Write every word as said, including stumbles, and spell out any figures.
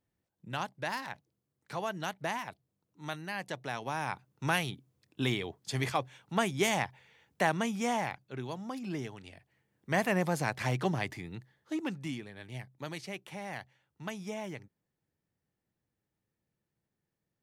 not bad คำว่า not bad มันน่าจะแปลว่าไม่เลวใช่ไหมครับไม่แย่แต่ไม่แย่หรือว่าไม่เลวเนี่ยแม้แต่ในภาษาไทยก็หมายถึงเฮ้ยมันดีเลยนะเนี่ยมันไม่ใช่แค่ไม่แย่อย่าง